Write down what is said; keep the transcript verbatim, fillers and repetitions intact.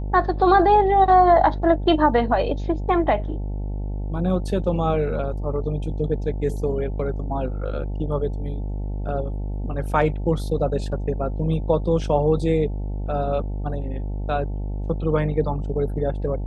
আচ্ছা, তোমাদের আহ, আসলে কিভাবে হয়, এর সিস্টেমটা কি? মানে হচ্ছে তোমার আহ, ধরো তুমি যুদ্ধক্ষেত্রে গেছো, এরপরে তোমার আহ, কিভাবে তুমি আহ, মানে ফাইট করছো তাদের সাথে, বা তুমি কত সহজে আহ, মানে তার শত্রু বাহিনীকে ধ্বংস করে ফিরে আসতে পারছো।